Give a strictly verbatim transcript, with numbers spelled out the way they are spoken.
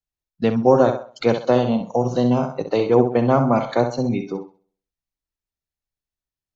Denborak gertaeren ordena eta iraupena markatzen ditu.